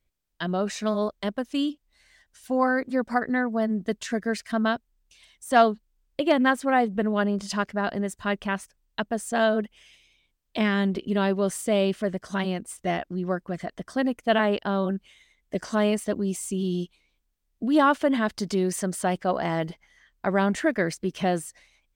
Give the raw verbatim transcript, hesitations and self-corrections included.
emotional empathy for your partner when the triggers come up. So again, that's what I've been wanting to talk about in this podcast episode. And, you know, I will say for the clients that we work with at the clinic that I own, the clients that we see, we often have to do some psycho ed around triggers because